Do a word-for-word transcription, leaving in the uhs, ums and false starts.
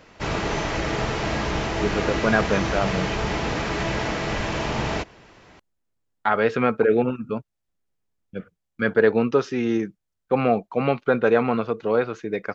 Y eso te pone a pensar mucho. A veces me pregunto, me, me pregunto si, cómo, cómo enfrentaríamos nosotros eso, si de